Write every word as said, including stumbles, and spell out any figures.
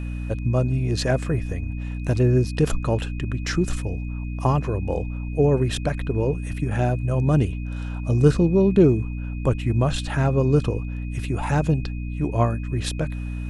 that money is everything, that it is difficult to be truthful, honorable, or respectable if you have no money. A little will do, but you must have a little. If you haven't, you aren't respectable.